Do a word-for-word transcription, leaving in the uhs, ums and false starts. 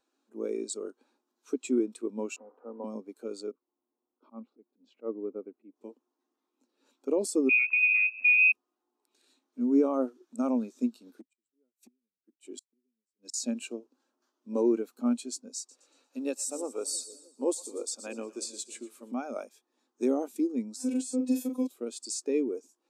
ways or put you into emotional turmoil because of conflict and struggle with other people. But also, the, you know, we are not only thinking creatures, we are feeling creatures, an essential mode of consciousness. And yet some of us, most of us, and I know this is true for my life, there are feelings that are so difficult for us to stay with